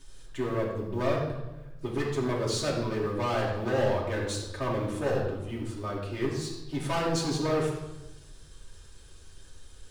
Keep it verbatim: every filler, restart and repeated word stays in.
stir of the blood, the victim of a suddenly revived law against the common fault of youth like his, he finds his life